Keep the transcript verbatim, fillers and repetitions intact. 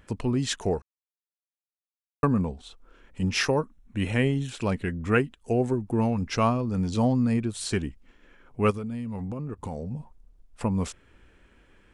the police corps. Criminals, in short, behaves like a great overgrown child in his own native city, where the name of Bundercombe, from the